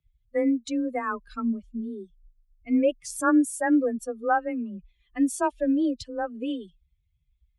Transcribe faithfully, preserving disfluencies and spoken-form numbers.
then do thou come with me, and make some semblance of loving me, and suffer me to love thee.